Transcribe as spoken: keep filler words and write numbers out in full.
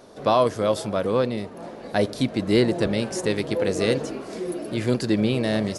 O Joelson Baroni, a equipe dele também, que esteve aqui presente, e junto de mim, né,